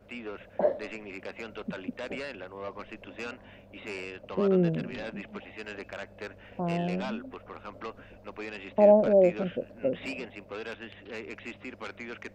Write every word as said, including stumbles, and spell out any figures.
partidos de significación totalitaria en la nueva Constitución y se tomaron sí. determinadas disposiciones de carácter eh, legal. Pues, por ejemplo, no podían existir partidos, siguen sin poder existir partidos que